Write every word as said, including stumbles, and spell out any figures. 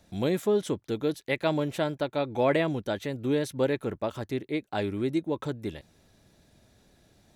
मैफल सोंपतकच एका मनशान ताका गोड्या मुताचें दुयेंस बरें करपाखातीर एक आयुर्वेदीक वखद दिलें.